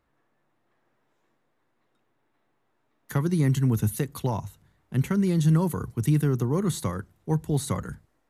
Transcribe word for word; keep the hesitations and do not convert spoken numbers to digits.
Cover the engine with a thick cloth and turn the engine over with either the rotostart or pull starter.